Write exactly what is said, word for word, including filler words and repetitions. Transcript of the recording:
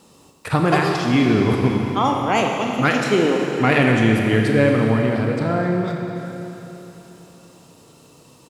Coming at you. All right, one fifty-two. My, my energy is weird today. I'm going to warn you ahead of time.